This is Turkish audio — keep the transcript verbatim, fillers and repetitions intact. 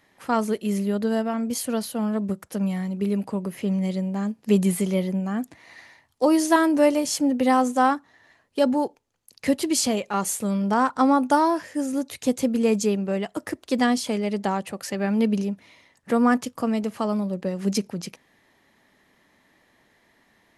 fazla izliyordu ve ben bir süre sonra bıktım yani bilim kurgu filmlerinden ve dizilerinden. O yüzden böyle şimdi biraz daha ya bu kötü bir şey aslında ama daha hızlı tüketebileceğim böyle akıp giden şeyleri daha çok seviyorum. Ne bileyim romantik komedi falan olur böyle vıcık vıcık.